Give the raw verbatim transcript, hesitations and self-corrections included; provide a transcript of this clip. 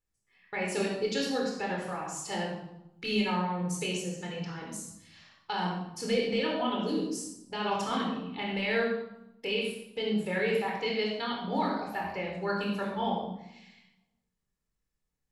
right? So it, it just works better for us to be in our own spaces many times. Um, so they, they don't want to lose that autonomy, and they're, they've been very effective, if not more effective, working from home.